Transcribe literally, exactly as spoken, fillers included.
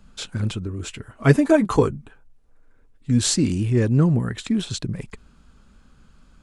answered the rooster. I think I could. You see, he had no more excuses to make.